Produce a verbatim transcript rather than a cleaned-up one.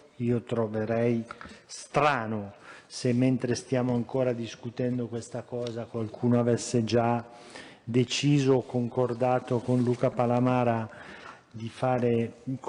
Io troverei strano se mentre stiamo ancora discutendo questa cosa qualcuno avesse già deciso o concordato con Luca Palamara di fare